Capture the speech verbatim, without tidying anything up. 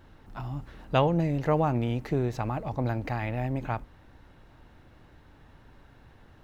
อ๋อแล้วในระหว่างนี้คือสามารถออกกำลังกายได้ไหมครับ